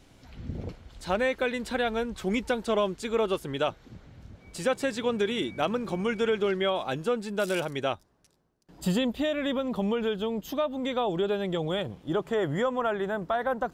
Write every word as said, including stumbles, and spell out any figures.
잔해에 깔린 차량은 종잇장처럼 찌그러졌습니다. 지자체 직원들이 남은 건물들을 돌며 안전진단을 합니다. 지진 피해를 입은 건물들 중 추가 붕괴가 우려되는 경우엔 이렇게 위험을 알리는 빨간 딱